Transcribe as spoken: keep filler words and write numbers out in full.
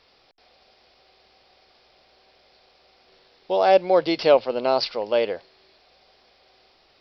We'll add more detail for the nostril later.